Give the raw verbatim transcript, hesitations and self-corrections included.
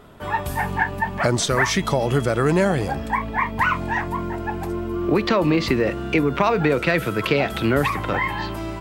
And so she called her veterinarian. We told Missy that it would probably be okay for the cat to nurse the puppies.